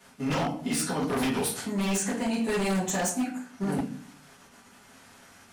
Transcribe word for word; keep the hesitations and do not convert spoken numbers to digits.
Но искаме правителство. Не искате нито един участник?